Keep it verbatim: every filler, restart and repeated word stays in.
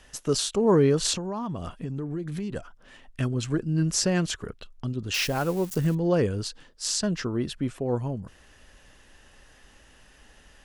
It's the story of Sarama in the Rig Veda and was written in Sanskrit under the shadow of the Himalayas centuries before Homer.